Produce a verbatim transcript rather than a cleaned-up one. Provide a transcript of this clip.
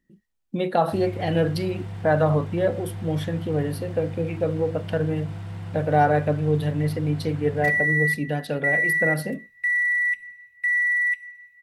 में काफी एक एनर्जी पैदा होती है उस मोशन की वजह से, क्यों- क्योंकि कभी वो पत्थर में टकरा रहा है, कभी वो झरने से नीचे गिर रहा है, कभी वो सीधा चल रहा है, इस तरह से